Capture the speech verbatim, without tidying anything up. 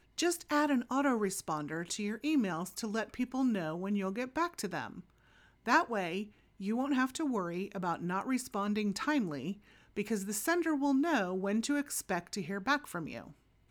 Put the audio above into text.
Just add an autoresponder to your emails to let people know when you'll get back to them. That way, you won't have to worry about not responding timely because the sender will know when to expect to hear back from you.